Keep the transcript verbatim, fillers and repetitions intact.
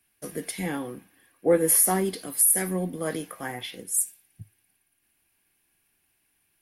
of the town were the site of several bloody clashes.